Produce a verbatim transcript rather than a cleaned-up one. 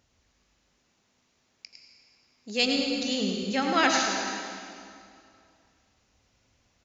Я не Евгений, я Маша.